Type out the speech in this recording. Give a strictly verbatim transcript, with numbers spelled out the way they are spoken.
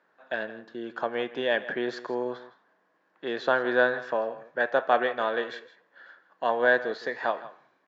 and the community and preschool is one reason for better public knowledge on where to seek help.